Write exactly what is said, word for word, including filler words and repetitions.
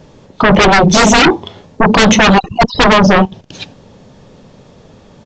Quand tu auras dix ans ou quand tu auras quatre-vingts ans?